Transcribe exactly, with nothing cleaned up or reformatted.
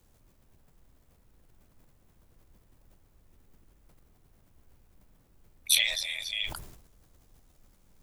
Sí, sí, sí.